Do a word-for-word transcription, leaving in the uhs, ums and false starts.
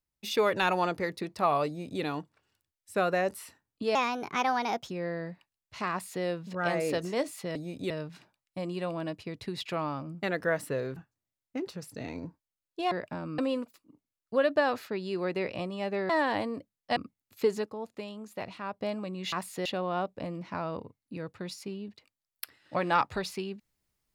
short and I don't want to appear too tall. You you know, so that's Yeah, and I don't want to appear passive and right. submissive, You you and you don't want to appear too strong. and aggressive. Interesting. Yeah. Um, I mean, f- what about for you? Are there any other yeah, and um, physical things that happen when you sh- show up and how you're perceived or not perceived?